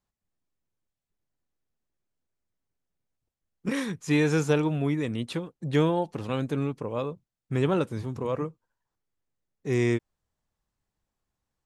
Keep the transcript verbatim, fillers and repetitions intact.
Sí, eso es algo muy de nicho. Yo personalmente no lo he probado. Me llama la atención probarlo.